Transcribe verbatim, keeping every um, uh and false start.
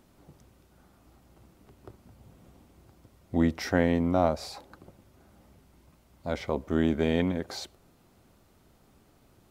We train thus. I shall breathe in, exp-